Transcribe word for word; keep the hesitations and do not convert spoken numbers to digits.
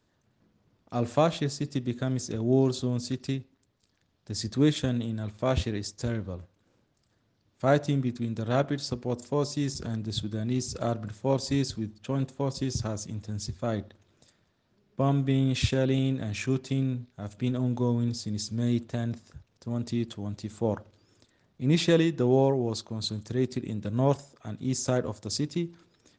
Al-Fashir city becomes a war zone city. The situation in Al-Fashir is terrible. Fighting between the Rapid Support Forces and the Sudanese armed forces with joint forces has intensified. Bombing, shelling, and shooting have been ongoing since May tenth, twenty twenty-four. Initially, the war was concentrated in the north and east side of the city,